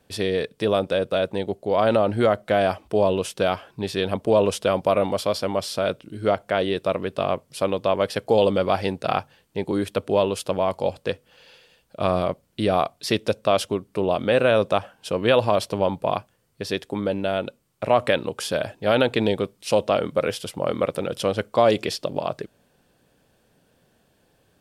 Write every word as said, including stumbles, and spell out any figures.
tilanteita, että niinku kun aina on hyökkääjä, puolustaja, niin siinähän puolustaja on paremmassa asemassa, että hyökkääjiä tarvitaan, sanotaan vaikka se kolme vähintään niinku yhtä puolustavaa kohti. Ja sitten taas kun tullaan mereltä, se on vielä haastavampaa, ja sitten kun mennään rakennukseen, ja ainakin niinku sotaympäristössä mä oon ymmärtänyt, että se on se kaikista vaativaa.